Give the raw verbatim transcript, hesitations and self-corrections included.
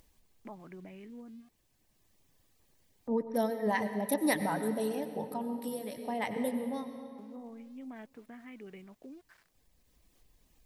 bỏ đứa bé luôn. Ôi rồi là là chấp nhận bỏ đứa bé của con kia để quay lại với Linh đúng không? Đúng rồi, nhưng mà thực ra hai đứa đấy nó cũng